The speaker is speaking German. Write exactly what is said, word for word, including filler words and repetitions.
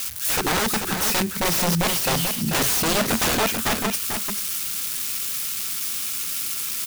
Für unsere Patienten ist es wichtig, dass sie